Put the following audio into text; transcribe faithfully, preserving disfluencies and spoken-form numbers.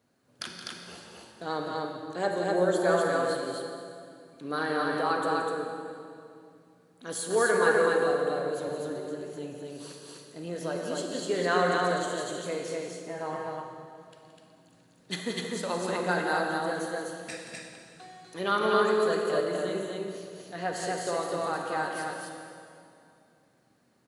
Um, um, I had the worst allergies. My um, doctor, I swore to my doctor that I was allergic to anything, and he was like, you should just get an allergy test just in case. And I'll, so I went and got an allergy test. And I'm allergic to like everything. I have six dogs and five cats.